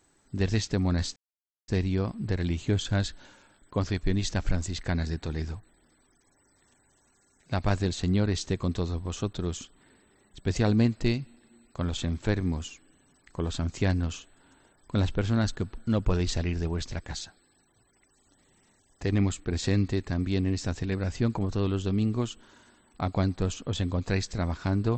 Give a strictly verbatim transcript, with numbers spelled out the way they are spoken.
desde este monasterio de religiosas concepcionistas franciscanas de Toledo. La paz del Señor esté con todos vosotros, especialmente con los enfermos, con los ancianos, con las personas que no podéis salir de vuestra casa. Tenemos presente también en esta celebración, como todos los domingos, a cuantos os encontráis trabajando